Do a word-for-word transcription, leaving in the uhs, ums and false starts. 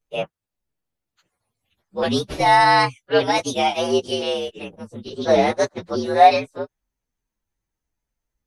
Ya. Bonita problemática, eh, que, que con su título de datos te puede ayudar eso.